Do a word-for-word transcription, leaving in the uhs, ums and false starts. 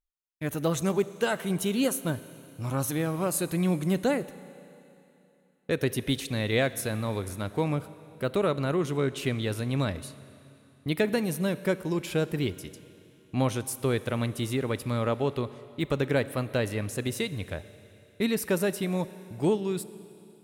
Это должно быть так интересно! Но разве вас это не угнетает? Это типичная реакция новых знакомых, которые обнаруживают, чем я занимаюсь. Никогда не знаю, как лучше ответить. Может, стоит романтизировать мою работу и подыграть фантазиям собеседника? Или сказать ему голую